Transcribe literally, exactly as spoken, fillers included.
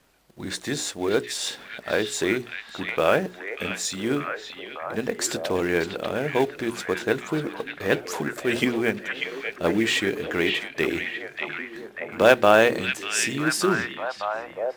With these words, I say goodbye and see you in the next tutorial. I hope it was helpful, helpful for you, and I wish you a great day. Bye bye and see you soon.